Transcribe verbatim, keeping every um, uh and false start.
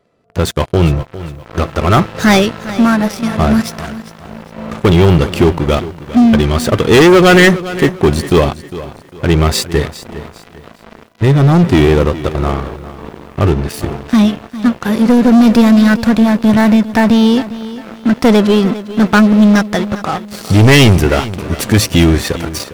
確か本だったかな。はい、マーラシありました。はい、ここに読んだ記憶があります。うん、あと映画がね、結構実はありまして、映画なんていう映画だったかな、あるんですよ。はい。なんかいろいろメディアには取り上げられたり、テレビの番組になったりとか。リメインズだ。美しき勇者たち。